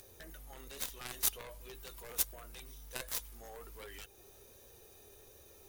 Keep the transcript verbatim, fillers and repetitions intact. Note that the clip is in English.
On this line, stop with the corresponding text mode version.